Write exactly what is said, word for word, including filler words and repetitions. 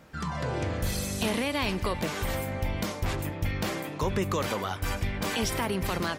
Herrera en COPE. COPE Córdoba. Estar informado.